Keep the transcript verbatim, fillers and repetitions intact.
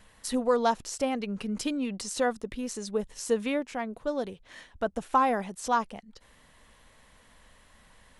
who were left standing continued to serve the pieces with severe tranquility, but the fire had slackened.